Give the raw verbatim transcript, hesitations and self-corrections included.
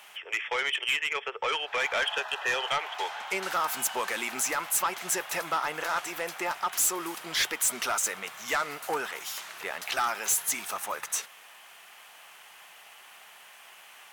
Und ich freue mich schon riesig auf das Eurobike-Altstadtkriterium Ravensburg. In Ravensburg erleben Sie am zweiten September ein Radevent der absoluten Spitzenklasse mit Jan Ullrich, der ein klares Ziel verfolgt.